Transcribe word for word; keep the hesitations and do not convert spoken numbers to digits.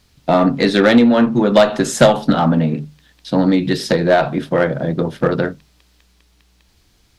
Um, is there anyone who would like to self-nominate? So let me just say that before I, I go further.